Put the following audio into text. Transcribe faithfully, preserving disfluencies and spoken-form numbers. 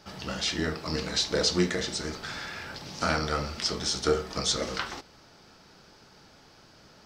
last year. I mean, last, last week, I should say. And um, so this is the concerto.